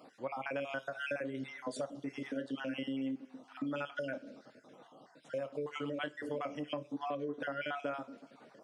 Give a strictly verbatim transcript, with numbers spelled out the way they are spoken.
وعلى آله وصحبه أجمعين. أما بعد، فيقول المؤلف رحمه الله تعالى: